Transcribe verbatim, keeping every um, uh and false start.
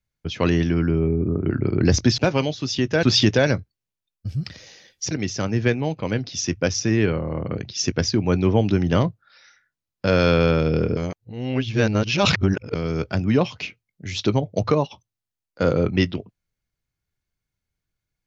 sur les le le, le l'aspect pas vraiment sociétal sociétal. Mm-hmm. Mais c'est un événement quand même qui s'est passé euh, qui s'est passé au mois de novembre deux mille un. Euh, on vivait à Nadjar, euh, à New York justement encore, euh, mais dont